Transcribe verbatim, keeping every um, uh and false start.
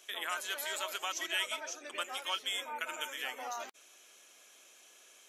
यहाँ से जब सीओ साहब से बात हो जाएगी तो बंद की कॉल भी खत्म कर दी जाएगी।